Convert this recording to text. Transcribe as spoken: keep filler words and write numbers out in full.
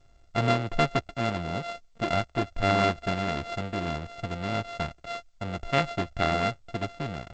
Among perfect animals, the active power of generation belongs to the male sex, and the passive power to the female.